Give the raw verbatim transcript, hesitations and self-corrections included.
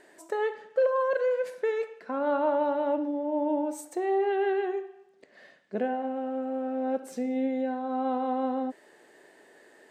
Te glorificamos te, gratia.